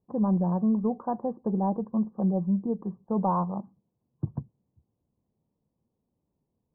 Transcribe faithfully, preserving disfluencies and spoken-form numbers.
könnte man sagen, Sokrates begleitet uns von der Wiege bis zur Bahre.